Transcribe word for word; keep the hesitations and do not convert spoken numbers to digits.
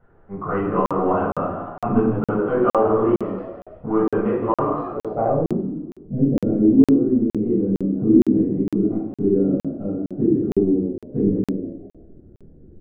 and graveyard or whatever, and the, the hotel released would emit light or sound. Okay, no, you weren't really even hallucinating, it was actually a, a physical thing.